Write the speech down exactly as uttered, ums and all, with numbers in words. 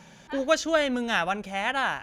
กูก็ช่วยมึงอ่ะวันแคสอ่ะ